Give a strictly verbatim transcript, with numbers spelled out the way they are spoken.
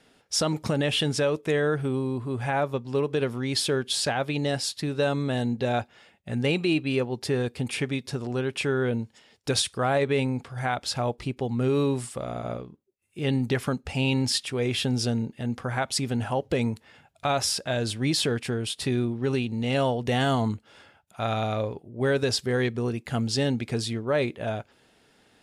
some clinicians out there who, who have a little bit of research savviness to them, and uh, and they may be able to contribute to the literature and describing perhaps how people move uh, in different pain situations, and, and perhaps even helping us as researchers to really nail down uh, where this variability comes in. Because you're right, uh,